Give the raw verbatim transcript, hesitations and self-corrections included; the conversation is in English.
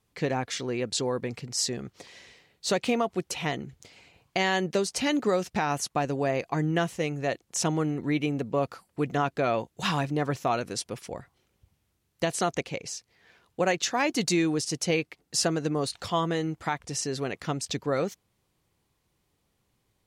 could actually absorb and consume. So I came up with ten. And those ten growth paths, by the way, are nothing that someone reading the book would not go, wow, I've never thought of this before. That's not the case. What I tried to do was to take some of the most common practices when it comes to growth